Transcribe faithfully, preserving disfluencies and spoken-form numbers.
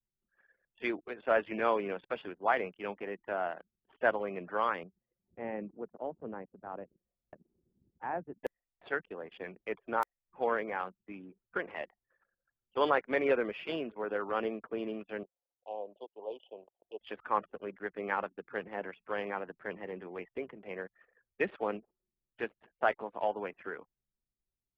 So, you, so as you know, you know, especially with white ink, you don't get it uh, settling and drying. And what's also nice about it, as it does circulation, it's not pouring out the print head. So unlike many other machines where they're running cleanings and, and circulation, it's just constantly dripping out of the print head or spraying out of the print head into a waste ink container. This one just cycles all the way through.